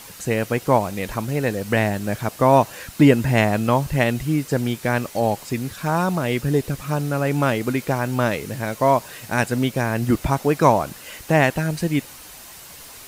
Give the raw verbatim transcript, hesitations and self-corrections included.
เซฟไว้ก่อนเนี่ยทำให้หลายๆแบรนด์นะครับก็เปลี่ยนแผนเนาะแทนที่จะมีการออกสินค้าใหม่ผลิตภัณฑ์อะไรใหม่บริการใหม่นะฮะก็อาจจะมีการหยุดพักไว้ก่อนแต่ตามสถิติ